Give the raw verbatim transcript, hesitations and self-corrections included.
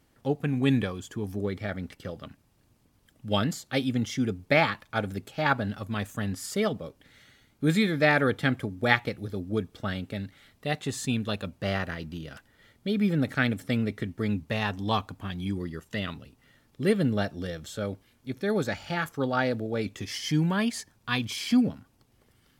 open windows to avoid having to kill them. Once, I even shoot a bat out of the cabin of my friend's sailboat. It was either that or attempt to whack it with a wood plank, and that just seemed like a bad idea. Maybe even the kind of thing that could bring bad luck upon you or your family. Live and let live, so if there was a half-reliable way to shoo mice, I'd shoo them.